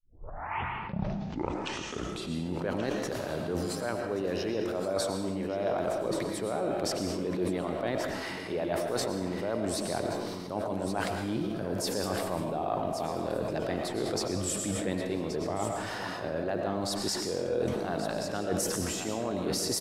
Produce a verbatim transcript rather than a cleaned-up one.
qui nous permettent de vous faire voyager à travers son univers à la fois pictural, parce qu'il voulait devenir un peintre, et à la fois son univers musical. Donc on a marié euh, différentes formes d'art. On parle euh, de la peinture, parce qu'il y a du speed painting au départ, euh, la danse, puisque dans, dans la distribution, il y a six